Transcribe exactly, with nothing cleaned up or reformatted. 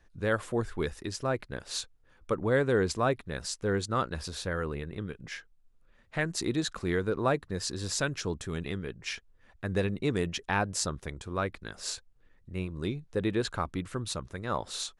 there forthwith is likeness. But where there is likeness, there is not necessarily an image. Hence it is clear that likeness is essential to an image, and that an image adds something to likeness, namely, that it is copied from something else.